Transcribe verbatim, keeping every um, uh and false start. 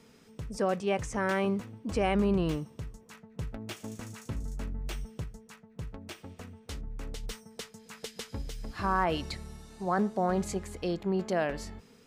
Zodiac sign Gemini. Height one point six eight meters.